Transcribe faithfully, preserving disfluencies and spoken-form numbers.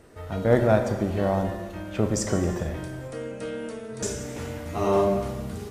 I'm very glad to be here on Showbiz Korea today. Um,